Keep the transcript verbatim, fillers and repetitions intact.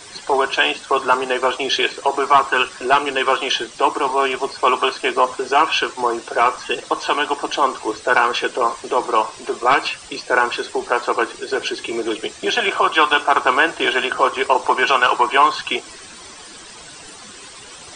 społeczeństwo, dla mnie najważniejszy jest obywatel, dla mnie najważniejsze jest dobro województwa lubelskiego. Zawsze w mojej pracy od samego początku starałem się to dobro dbać i starałem się współpracować ze wszystkimi ludźmi. Jeżeli chodzi o departamenty, jeżeli chodzi o powierzone obowiązki,